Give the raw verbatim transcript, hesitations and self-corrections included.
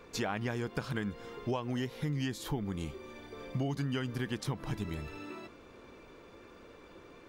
지 아니하였다 하는 왕후의 행위의 소문이 모든 여인들에게 전파되면